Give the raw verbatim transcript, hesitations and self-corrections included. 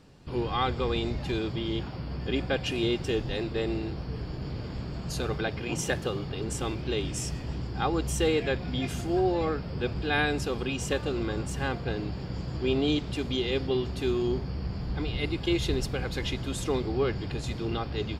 who are going to be repatriated and then sort of like resettled in some place. I would say that before the plans of resettlements happen, we need to be able to, I mean, education is perhaps actually too strong a word, because you do not educate